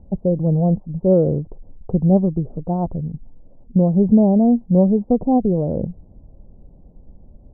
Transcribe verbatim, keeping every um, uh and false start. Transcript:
afraid when once observed could never be forgotten, nor his manner, nor his vocabulary.